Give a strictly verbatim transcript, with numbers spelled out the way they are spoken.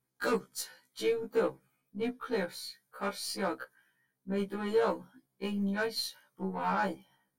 Goat, jiwdo, niwclews, corsiog, meudwyol, einioes, bwâu.